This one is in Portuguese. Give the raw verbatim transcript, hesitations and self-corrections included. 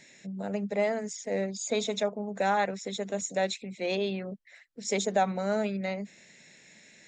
uma lembrança, seja de algum lugar, ou seja da cidade que veio, ou seja da mãe, né?